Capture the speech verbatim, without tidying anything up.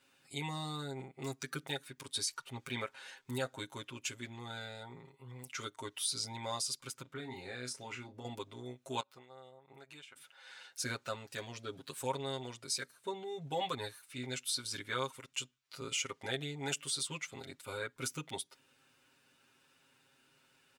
има натекат някакви процеси, като например някой, който очевидно е човек, който се занимава с престъпление, е сложил бомба до колата на, на Гешев. Сега там тя може да е бутафорна, може да е всякаква, но бомба някакви, нещо се взривява, хвърчат шрапнели, нещо се случва, нали? Това е престъпност.